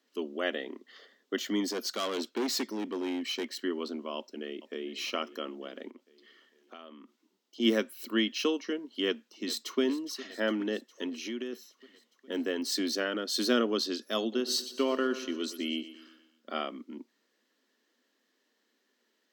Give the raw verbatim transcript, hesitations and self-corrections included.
The Wedding, which means that scholars basically believe Shakespeare was involved in a, a shotgun wedding. Um, he had three children. He had his twins, Hamnet and Judith, and then Susanna. Susanna was his eldest daughter. She was the um,